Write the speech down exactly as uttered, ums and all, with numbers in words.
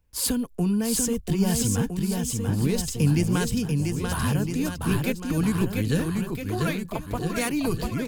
सन् उन्नाइस सय त्रियासीमा त्रियासीमा वेस्ट इन्डिजमाथि भारतीय क्रिकेट टोलीको विजय पुरै अप्रत्यारिलो थियो।